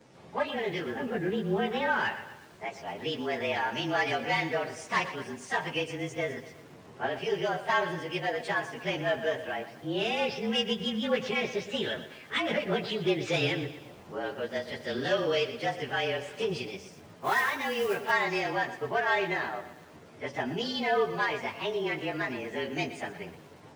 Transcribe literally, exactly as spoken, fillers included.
What are you going to do with them? I'm going to leave them where they are. That's right, leave them where they are. Meanwhile, your granddaughter stifles and suffocates in this desert. While a few of your thousands will give her the chance to claim her birthright. Yes, and maybe give you a chance to steal them. I heard what you've been saying. Well, of course, that's just a low way to justify your stinginess. Well, I know you were a pioneer once, but what are you now? Just a mean old miser hanging onto your money as though it meant something.